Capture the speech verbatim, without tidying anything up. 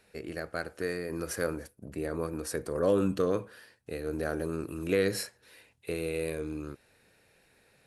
eh, y la parte, no sé, donde, digamos, no sé, Toronto, eh, donde hablan inglés. Em,